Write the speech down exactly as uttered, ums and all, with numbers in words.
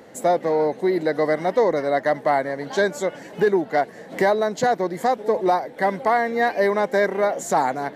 È stato qui il governatore della Campania, Vincenzo De Luca, che ha lanciato di fatto la Campania è una terra sana.